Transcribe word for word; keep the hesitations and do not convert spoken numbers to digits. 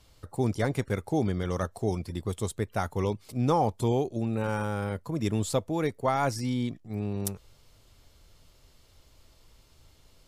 racconti, anche per come me lo racconti di questo spettacolo, noto un, come dire, un sapore quasi... Mh,